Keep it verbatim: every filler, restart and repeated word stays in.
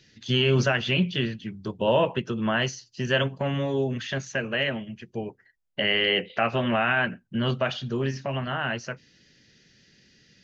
que os agentes de- do B O P e tudo mais fizeram como um chanceler, um tipo, estavam lá nos bastidores e falando, ah, isso